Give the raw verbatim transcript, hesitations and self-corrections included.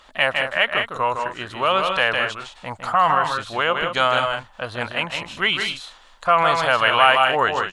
After agriculture is well established and commerce is well begun, as in ancient Greece, colonies have a like origin.